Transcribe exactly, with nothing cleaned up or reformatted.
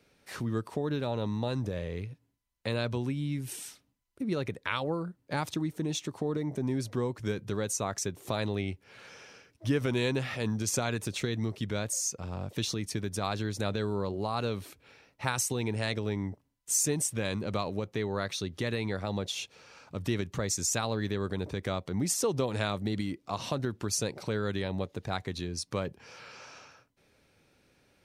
We recorded on a Monday, and I believe maybe like an hour after we finished recording, the news broke that the Red Sox had finally given in and decided to trade Mookie Betts uh, officially to the Dodgers. Now, there were a lot of hassling and haggling since then about what they were actually getting or how much of David Price's salary they were going to pick up. And we still don't have maybe one hundred percent clarity on what the package is. But